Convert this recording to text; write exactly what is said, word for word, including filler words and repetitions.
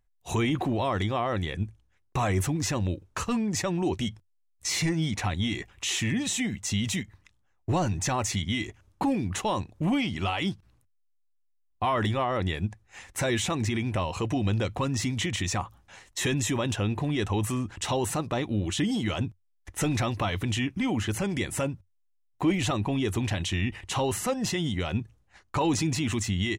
回顾二零二二年，百宗项目铿锵落地，千亿产业持续集聚，万家企业共创未来。二零二二年，在上级领导和部门的关心支持下，全区完成工业投资超三百五十亿元，增长 百分之六十三点三， 规上工业总产值超三千亿元，高新技术企业